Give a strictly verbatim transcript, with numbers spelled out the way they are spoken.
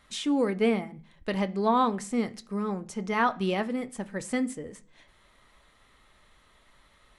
sure then, but had long since grown to doubt the evidence of her senses.